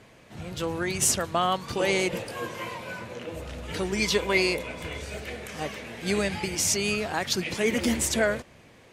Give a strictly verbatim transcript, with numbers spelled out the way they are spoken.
Angel Reese, her mom played collegiately at U M B C. I actually played against her.